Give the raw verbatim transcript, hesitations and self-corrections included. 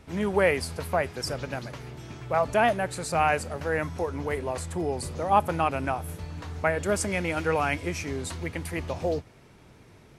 new ways to fight this epidemic. While diet and exercise are very important weight loss tools, they're often not enough. By addressing any underlying issues, we can treat the whole